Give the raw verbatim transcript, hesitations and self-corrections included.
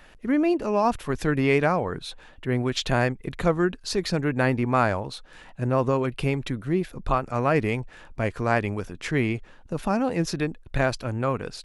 It remained aloft for thirty-eight hours, during which time it covered six hundred ninety miles, and although it came to grief upon alighting by colliding with a tree, the final incident passed unnoticed.